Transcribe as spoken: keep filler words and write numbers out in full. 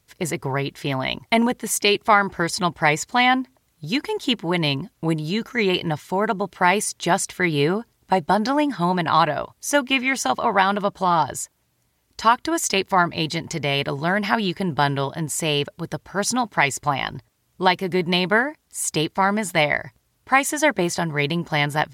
is a great feeling. And with the State Farm Personal Price Plan, you can keep winning when you create an affordable price just for you by bundling home and auto. So give yourself a round of applause. Talk to a State Farm agent today to learn how you can bundle and save with the Personal Price Plan. Like a good neighbor, State Farm is there. Prices are based on rating plans that